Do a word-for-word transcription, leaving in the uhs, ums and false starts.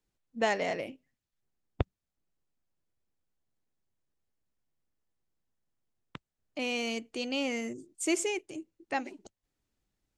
Dale, dale. Eh, tiene, sí, sí, ti- también.